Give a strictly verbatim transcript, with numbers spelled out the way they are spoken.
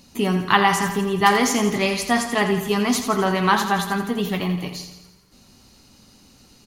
a las afinidades entre estas tradiciones por lo demás bastante diferentes.